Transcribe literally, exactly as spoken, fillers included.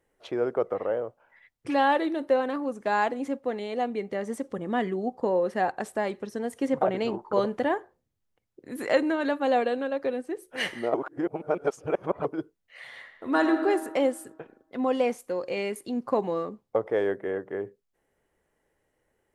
chido el cotorreo. Claro, y no te van a juzgar, ni se pone, el ambiente a veces se pone maluco, o sea, hasta hay personas que se ponen en Maluco. contra. Eh, No, la palabra no la conoces. No, qué humano suena mal. Maluco es, es molesto, es incómodo. Ok, ok, ok.